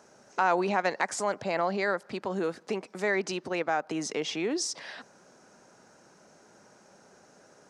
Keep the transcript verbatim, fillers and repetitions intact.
Uh, we have an excellent panel here of people who think very deeply about these issues.